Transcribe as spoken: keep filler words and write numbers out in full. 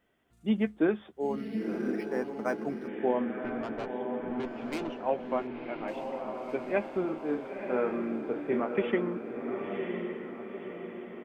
Die gibt es und äh, stellt drei Punkte vor, mit denen man das mit wenig Aufwand erreichen kann. Das erste ist ähm, das Thema Phishing.